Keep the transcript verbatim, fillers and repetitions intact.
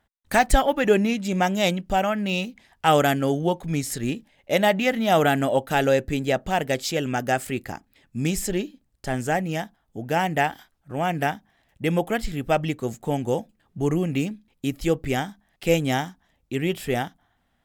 Kata obedo ni ji mang'eny paro ni aorano wuok Misri, en adier ni aorano okalo e pinje apar gachiel mag Afrika: Misri, Tanzania, Uganda, Rwanda, Democratic Republic of Congo, Burundi, Ethiopia, Kenya, Eritrea,